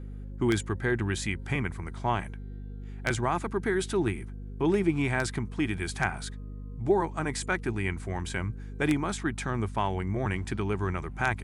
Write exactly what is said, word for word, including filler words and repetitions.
who is prepared to receive payment from the client. As Rafa prepares to leave, believing he has completed his task, Boro unexpectedly informs him that he must return the following morning to deliver another package.